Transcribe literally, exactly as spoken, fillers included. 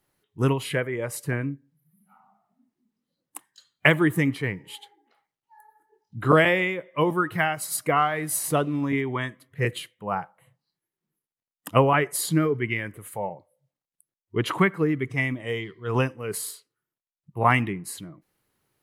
little Chevy S ten. Everything changed. Gray, overcast skies suddenly went pitch black. A light snow began to fall, which quickly became a relentless, blinding snow.